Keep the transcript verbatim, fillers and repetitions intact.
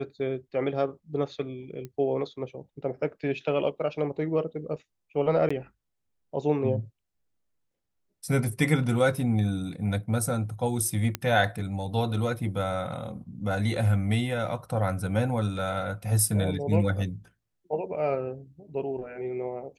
ت- تعملها بنفس ال- القوة ونفس النشاط. انت محتاج تشتغل اكتر عشان لما تكبر تبقى في شغلانة اريح، اظن يعني. بس انت تفتكر دلوقتي ان ال... انك مثلا تقوي السي في بتاعك، الموضوع دلوقتي بقى بقى ليه أهمية اكتر عن زمان، ولا تحس ان لا، الاتنين الموضوع بقى واحد؟ الموضوع بقى ضرورة يعني، ان هو